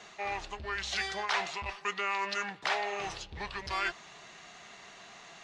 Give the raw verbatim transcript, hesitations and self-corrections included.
The way she climbs up and down them poles, looking like